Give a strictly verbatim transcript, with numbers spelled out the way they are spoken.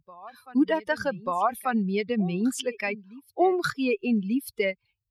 hoe dat 'n gebaar van medemenslikheid, omgee en liefde